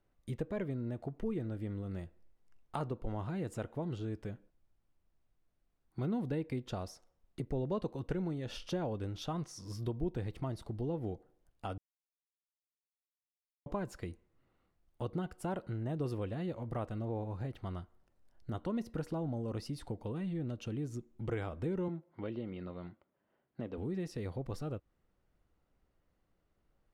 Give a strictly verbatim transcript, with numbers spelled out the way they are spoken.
І тепер він не купує нові млини, а допомагає церквам жити. Минув деякий час, і Полуботок отримує ще один шанс здобути гетьманську булаву – Адміністративний. Однак цар не дозволяє обрати нового гетьмана. Натомість прислав малоросійську колегію на чолі з бригадиром Вельяміновим. Не дивуйтеся, його посада